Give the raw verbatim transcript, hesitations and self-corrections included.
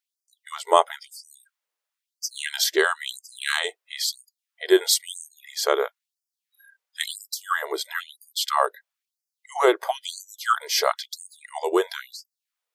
He was mopping the floor. Trying to scare me, yay, he said. He didn't smile when he said it. The auditorium was nearly pitch dark. You had pulled the curtain shut to all the windows.